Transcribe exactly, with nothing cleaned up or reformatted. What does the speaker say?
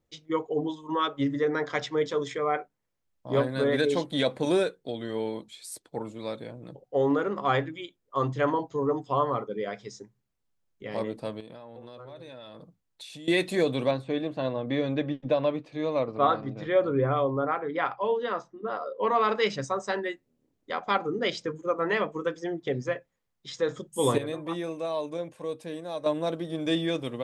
yok omuz vurma, birbirlerinden kaçmaya çalışıyorlar. Yok Aynen. Bir böyle de değişik. çok yapılı oluyor o sporcular yani. Onların ayrı bir antrenman programı falan vardır ya kesin. Tabii Yani tabii ya onlar onlar var ya çiğ et yiyordur ben söyleyeyim sana lan. Bir önde bir dana bitiriyorlardır daha bence. bitiriyordur ya onlar harbi. Ya olacağı aslında oralarda yaşasan sen de yapardın da işte burada da ne var? Burada bizim ülkemize işte futbol oynadım. Senin bir yılda aldığın proteini adamlar bir günde yiyordur.